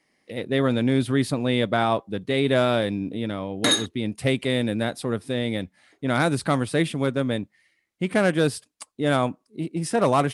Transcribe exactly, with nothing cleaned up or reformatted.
they were in the news recently about the data and, you know, what was being taken and that sort of thing. And, you know, I had this conversation with him, and he kind of just, you know, he, he said a lot of